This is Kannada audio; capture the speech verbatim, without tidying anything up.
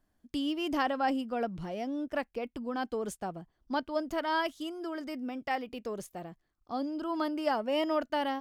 ಟಿವಿ ಧಾರಾವಾಹಿಗೊಳ ಭಯಂಕ್ರ ಕೆಟ್ ಗುಣಾ ತೋರಸ್ತಾವ ಮತ್ ಒಂಥರಾ ಹಿಂದುಳ್ದಿದ್ ಮೆಂಟಾಲಿಟಿ ತೋರಸ್ತಾರ, ಅಂದ್ರೂ ಮಂದಿ ಅವೇ ನೋಡ್ತಾರ.